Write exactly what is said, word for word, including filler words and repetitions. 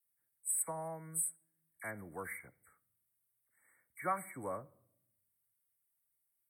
psalms, and worship. Joshua